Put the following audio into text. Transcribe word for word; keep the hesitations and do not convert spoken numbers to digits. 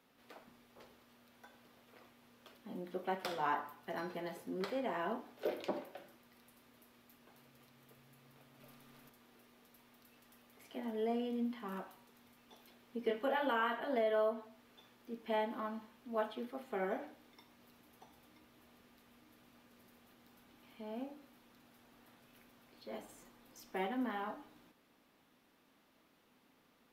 It look like a lot, but I'm gonna smooth it out. Just gonna lay it on top. You can put a lot, a little, depend on what you prefer. Okay, just spread them out.